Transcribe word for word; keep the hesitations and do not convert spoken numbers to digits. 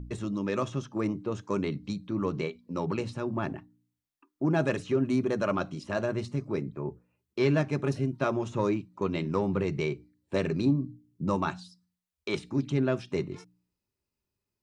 de sus numerosos cuentos con el título de Nobleza Humana. Una versión libre dramatizada de este cuento es la que presentamos hoy con el nombre de Fermín no más. Escúchenla ustedes.